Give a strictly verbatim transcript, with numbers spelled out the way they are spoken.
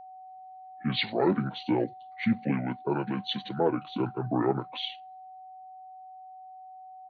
His writing style chiefly with annelid systematics and embryonics.